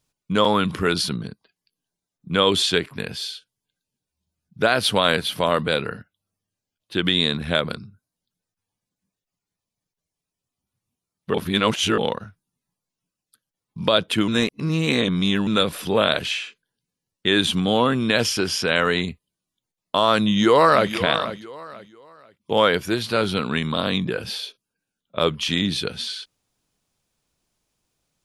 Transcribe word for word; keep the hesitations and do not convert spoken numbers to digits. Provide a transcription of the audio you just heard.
no imprisonment, no sickness. That's why it's far better to be in heaven. Profino sure. But to live in the flesh is more necessary on your account. Boy, if this doesn't remind us of Jesus.